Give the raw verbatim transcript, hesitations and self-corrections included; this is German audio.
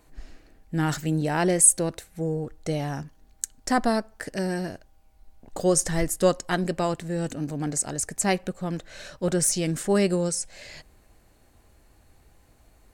nach Viñales, dort wo der Tabak äh, großteils dort angebaut wird und wo man das alles gezeigt bekommt, oder Cienfuegos.